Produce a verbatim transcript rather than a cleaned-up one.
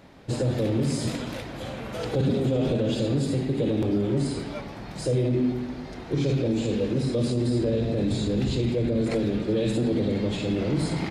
Esnaflarımız, katılımcı arkadaşlarımız, teknik elemanlarımız, sayın Uşak hemşehrilerimiz, basınımızın değerli temsilcileri, şehir ve gazi dernekleri, esnaf odaları başkanlarımız,